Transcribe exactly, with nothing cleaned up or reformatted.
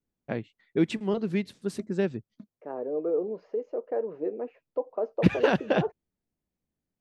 Faz. Eu te mando o vídeo se você quiser ver. Caramba, eu não sei se eu quero ver, mas tô quase topando aqui.